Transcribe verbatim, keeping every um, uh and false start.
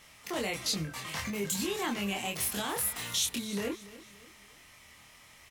Collection mit jeder Menge Extras, Spielen